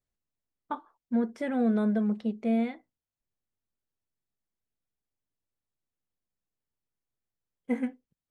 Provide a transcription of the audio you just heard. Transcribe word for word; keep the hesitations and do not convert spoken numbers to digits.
あ、もちろん何でも聞いて。